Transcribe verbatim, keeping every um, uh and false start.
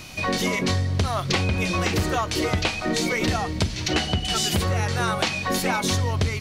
Yeah, uh, get laced up, kid. Straight up. I'm the Staten Island, South Shore, baby.